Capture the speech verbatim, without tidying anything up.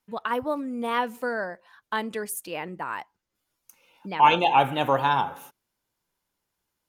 Well, I will never understand that. Never. I ne- I've never have.